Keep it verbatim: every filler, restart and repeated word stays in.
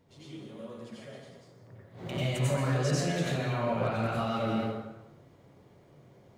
And for my listeners, I know uh,